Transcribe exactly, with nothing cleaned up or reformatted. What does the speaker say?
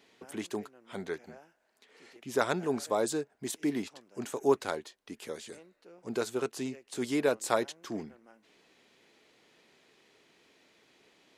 Verpflichtung handelten. Diese Handlungsweise missbilligt und verurteilt die Kirche. Und das wird sie zu jeder Zeit tun.